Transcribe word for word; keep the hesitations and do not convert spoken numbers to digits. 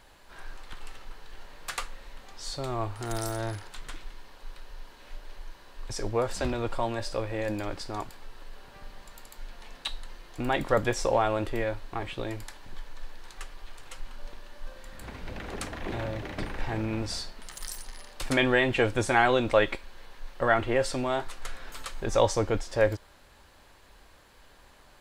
So, uh, is it worth sending the colonist over here? No, it's not. I might grab this little island here, actually. Uh, depends. If I'm in range of, there's an island like around here somewhere. It's also good to take.